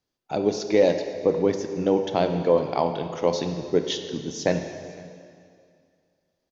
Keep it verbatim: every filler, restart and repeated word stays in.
I was scared, but wasted no time in going out and crossing the bridge to the Seine.